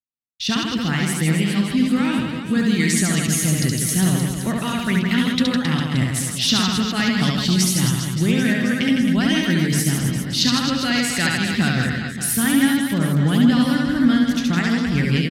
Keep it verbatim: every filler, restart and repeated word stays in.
Shopify is there to help you grow. Whether you're selling scented soap or offering outdoor outfits, Shopify helps you sell. Wherever and whatever you're selling, Shopify's got you covered. Sign up for a one dollar per month trial period